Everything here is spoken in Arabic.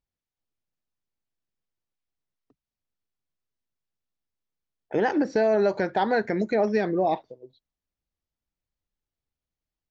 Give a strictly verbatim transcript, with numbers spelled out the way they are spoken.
لا بس هو لو كانت اتعملت كان ممكن قصدي يعملوها احسن.